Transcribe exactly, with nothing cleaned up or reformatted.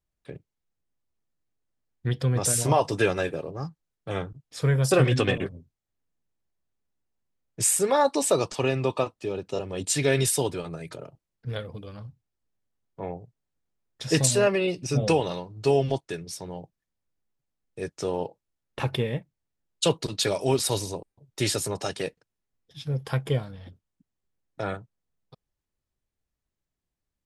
確かに。まあ、認めたら、スマートではないだろうな。うん。それがそれトレンドなの。は認める。スマートさがトレンドかって言われたら、まあ一概にそうではないから。なるほどな。うん。え、じゃあその、ちなみに、それもう、どうなのどう思ってんのその、えっと、竹ちょっと違う。お、そうそうそう。T シャツの丈。私の竹はね、うん。